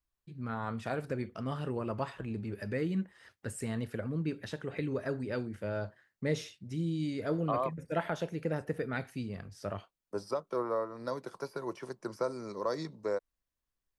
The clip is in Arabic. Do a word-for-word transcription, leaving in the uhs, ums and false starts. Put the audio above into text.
مع مش عارف ده بيبقى نهر ولا بحر اللي بيبقى باين، بس يعني في العموم بيبقى شكله حلو قوي قوي. فماشي، دي اول اه، مكان الصراحة شكلي كده هتفق معاك فيه يعني الصراحة. بالظبط. ولو ناوي تختصر وتشوف التمثال قريب،